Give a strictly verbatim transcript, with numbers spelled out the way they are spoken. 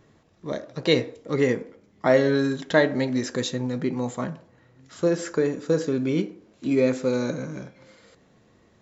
what okay okay I'll try to make this question a bit more fun first que~ first will be you have a